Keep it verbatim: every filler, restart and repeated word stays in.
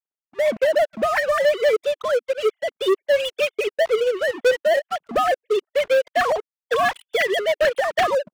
मैं तेरे बाल वाले लड़के को इतनी सटीक तरीके से पहली मंजिल पर अखबार सीखते देखता हूँ तो आश्चर्य में पड़ जाता हूँ।